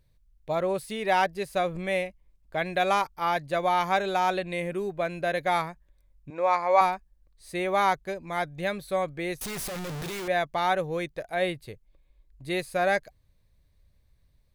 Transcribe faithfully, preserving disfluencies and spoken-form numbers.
पड़ोसी राज्यसभमे कण्डला आ जवाहरलाल नेहरू बन्दरगाह, न्हावा शेवा'क माध्यमसँ बेसी समुद्री व्यापार होइत अछि, जे सड़क आ रेल मार्गक माध्यमसँ होइत अछि।